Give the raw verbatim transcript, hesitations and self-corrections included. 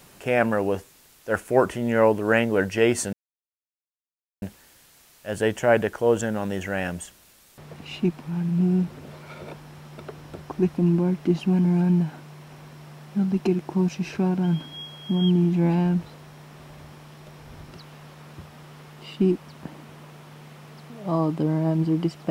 camera with their fourteen-year-old wrangler, Jason, as they tried to close in on these rams. Sheep on the click and bark just went around. Now they get a closer shot on one of these rams. Sheep. All the rams are just